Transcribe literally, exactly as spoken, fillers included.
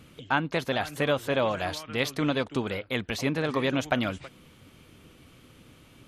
Antes de las cero cero horas de este uno de octubre, el presidente del gobierno español